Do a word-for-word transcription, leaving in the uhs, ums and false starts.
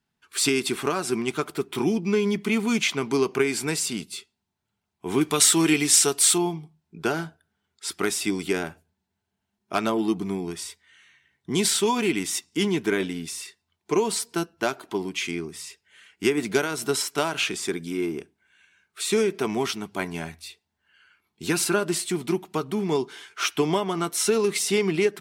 Все эти фразы мне как-то трудно и непривычно было произносить. «Вы поссорились с отцом, да?» – спросил я. Она улыбнулась. «Не ссорились и не дрались. Просто так получилось. Я ведь гораздо старше Сергея. Все это можно понять». Я с радостью вдруг подумал, что мама на целых семь лет